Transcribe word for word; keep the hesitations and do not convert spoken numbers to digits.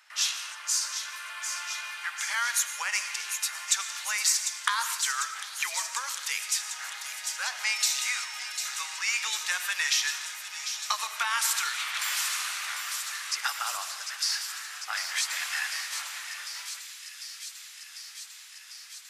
Jeez. Your parents' wedding date took place after your birth date. That makes you the legal definition of a bastard. See, I'm not off limits. I understand that.